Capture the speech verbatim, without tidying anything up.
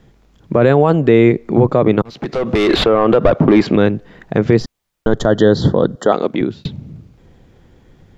But then one day, woke up in a hospital bed surrounded by policemen and facing criminal charges for drug abuse.